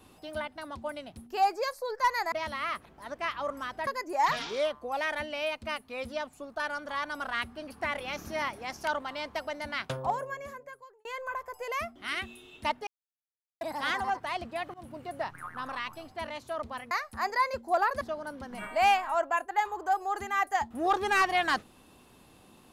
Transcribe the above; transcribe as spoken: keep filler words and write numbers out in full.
ತಿಂಗಳಾಟ್ನಾಗ ಮಕ್ಕೊಂಡಿನಿ. KGF ಸುಲ್ತಾನ ಅಲ್ಲ ಅದಕ್ಕ ಅವ್ರ ಮಾತಾಡಕತ್ತೀಯ? ಏ ಕೋಲಾರಲ್ಲೇ ಅಕ್ಕ ಕೆಜಿಎಫ್ ಸುಲ್ತಾನ್ ಅಂದ್ರ ನಮ್ಮ ರಾಕಿಂಗ್ ಸ್ಟಾರ್ ಯಶ್ ಯಶ್ ಅವ್ರ ಮನೆ ಅಂತ ಬಂದನ. ಅವ್ರ ಮನೆ ಹಂತಕ್ ಹೋಗಿ ಏನ್ ಮಾಡಕತ್ತಿಲ್ಲ? ಹಾ ಕತ್ತೆ ಕಾಣವಲ್ತಾ ಇಲ್ಲಿ ಗೇಟ್ ಮುಂದೆ ಕುಂತಿದ್ದ ನಮ್ಮ ರಾಕಿಂಗ್ ಸ್ಟಾರ್ ಯಶ್ ಅವ್ರ ಬರ್ಡ ಅಂದ್ರ ನೀ ಕೋಲಾರದ ಹೋಗೋಣ ಬಂದೆ. ಲೇ ಅವ್ರ ಬರ್ತ್ಡೇ ಮುಗ್ದು ಮೂರ್ ದಿನ ಆತ. ಮೂರ್ ದಿನ ಆದ್ರೆ ಏನಾತ?